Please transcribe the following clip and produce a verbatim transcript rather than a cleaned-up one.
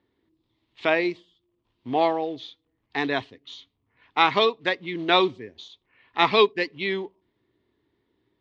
faith, morals, and ethics. I hope that you know this. I hope that you